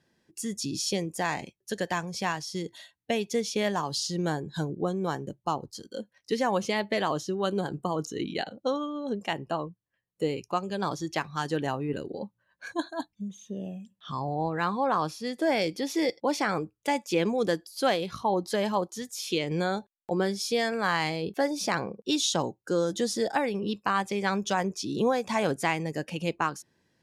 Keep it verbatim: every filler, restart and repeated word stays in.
自己现在这个当下是被这些老师们很温暖的抱着的，就像我现在被老师温暖抱着一样，哦，很感动。对，光跟老师讲话就疗愈了我。谢谢。好哦，然后老师，对，就是我想在节目的最后最后之前呢，我们先来分享一首歌，就是二零一八这张专辑，因为它有在那个 K K B O X